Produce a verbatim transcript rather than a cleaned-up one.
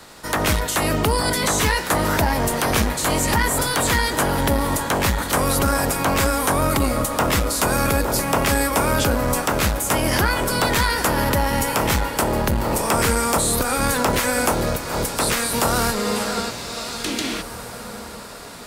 Чи буде ще кохання, чи згасло вже давно? Хто знайде на вогні серед тіней бажання? Циганку нагадай моє останнє зізнання.